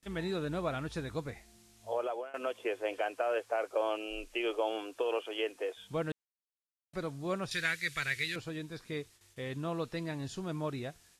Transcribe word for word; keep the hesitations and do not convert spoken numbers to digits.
Bienvenido de nuevo a la noche de COPE. Hola, buenas noches. Encantado de estar contigo y con todos los oyentes. Bueno, pero bueno será que para aquellos oyentes que eh, no lo tengan en su memoria,